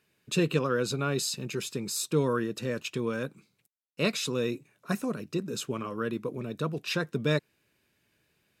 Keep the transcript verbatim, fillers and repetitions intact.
particular has a nice, interesting story attached to it. Actually, I thought I did this one already, but when I double-checked the back,